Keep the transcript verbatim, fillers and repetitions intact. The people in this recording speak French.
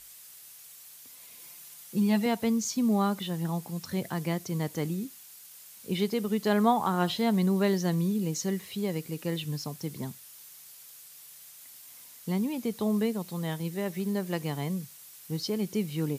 Il y avait à peine six mois que j'avais rencontré Agathe et Nathalie, et j'étais brutalement arrachée à mes nouvelles amies, les seules filles avec lesquelles je me sentais bien. La nuit était tombée quand on est arrivé à Villeneuve-la-Garenne, le ciel était violet.